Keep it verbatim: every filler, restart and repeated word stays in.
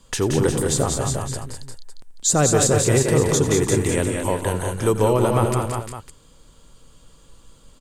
Förtroendet för samhället. Cybersäkerhet har också blivit en del av den globala makten.